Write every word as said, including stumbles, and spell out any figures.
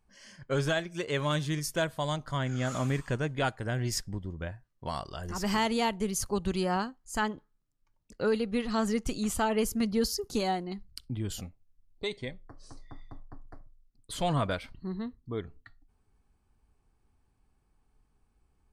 Özellikle evangelistler falan kaynayan Amerika'da hakikaten risk budur be. Vallahi risk. Abi her yerde risk odur ya. Sen öyle bir Hazreti İsa resmediyorsun ki yani. Diyorsun. Peki. Son haber. Hı hı. Buyurun.